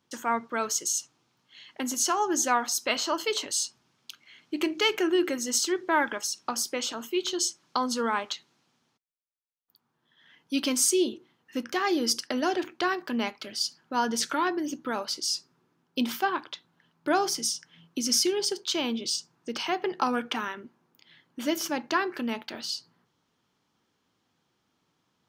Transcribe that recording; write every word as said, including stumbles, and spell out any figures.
of our process. And it's all with our special features. You can take a look at these three paragraphs of special features on the right. You can see that I used a lot of time connectors while describing the process. In fact, process is a series of changes that happen over time. That's why time connectors